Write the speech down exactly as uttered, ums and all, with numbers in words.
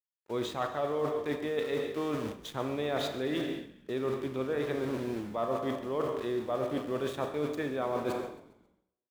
ওই শাখা রোড থেকে একটু সামনে আসলেই এই রোডটি ধরে এখানে বারো ফিট রোড, এই বারো ফিট রোডের সাথে হচ্ছে যে আমাদের